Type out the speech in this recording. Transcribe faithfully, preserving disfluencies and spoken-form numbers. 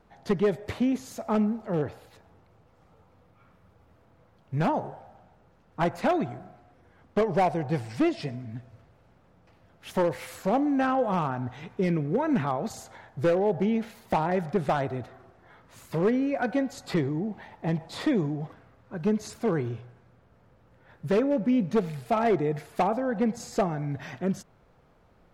to give peace on earth? No, I tell you, but rather division. For from now on, in one house there will be five divided, three against two, and two against three. They will be divided, father against son, and